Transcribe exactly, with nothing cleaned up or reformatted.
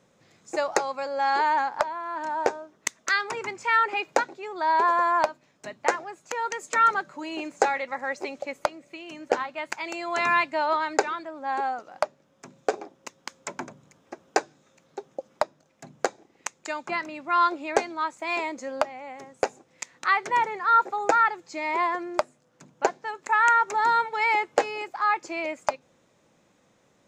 So over love, I'm leaving town, hey fuck you love. But that was till this drama queen started rehearsing kissing scenes. I guess anywhere I go, I'm drawn to love. Don't get me wrong, here in Los Angeles, I've met an awful lot of gems. But the problem with these artistic